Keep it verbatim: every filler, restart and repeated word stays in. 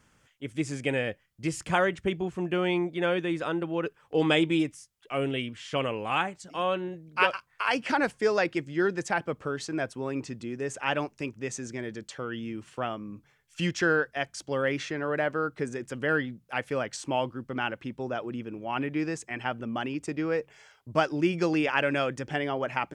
if this is going to discourage people from doing, you know, these underwater, or maybe it's only shone a light on. I, I kind of feel like if you're the type of person that's willing to do this, I don't think this is going to deter you from future exploration or whatever, because it's a very, I feel like, small group amount of people that would even want to do this and have the money to do it. But legally, I don't know, depending on what happens